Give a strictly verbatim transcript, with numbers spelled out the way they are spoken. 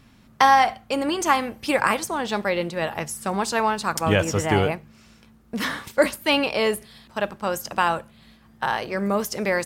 Uh, in the meantime, Peter, I just want to jump right into it. I have so much that I want to talk about yes, with you today. Yes, let's do it. The first thing is put up a post about uh, your most embarrassing